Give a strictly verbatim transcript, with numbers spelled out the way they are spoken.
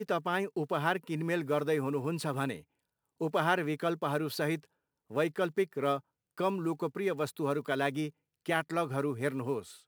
तपाईँ उपहार किनमेल गर्दै हुनुहुन्छ भने, उपहार विकल्पहरूसहित वैकल्पिक र कम लोकप्रिय वस्तुहरूका लागि क्याटलगहरू हेर्नुहोस्।